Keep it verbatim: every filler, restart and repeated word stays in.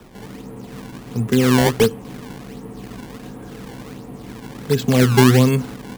and barely make it. This might be one